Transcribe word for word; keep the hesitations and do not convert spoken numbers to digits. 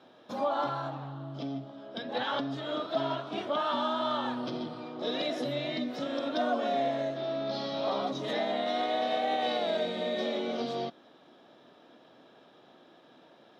Down to Gorky Park, listening to the wind of change.